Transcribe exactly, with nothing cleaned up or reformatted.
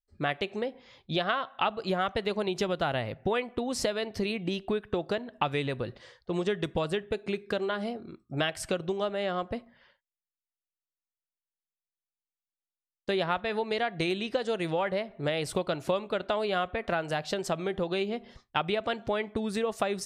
मैटिक में। यहाँ अब यहाँ पे देखो नीचे बता रहा है point two seven three D quick token available, तो मुझे डिपॉजिट पे क्लिक करना है, मैक्स कर दूंगा मैं यहाँ पे। तो यहाँ पे वो मेरा डेली का जो रिवॉर्ड है मैं इसको कंफर्म करता हूँ, यहाँ पे ट्रांजैक्शन सबमिट हो गई है। अभी अपन पॉइंट टू जीरो फाइव